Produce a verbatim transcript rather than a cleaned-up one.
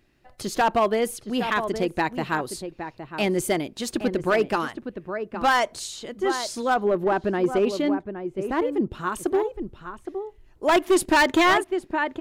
To stop all this, to we, have, all to this we have to take back the House and the Senate just to put the, the brake on. Just to put the brake on. But at this but level of weaponization, level of weaponization, is that even possible? Is that even possible? Like this podcast, like this podcast,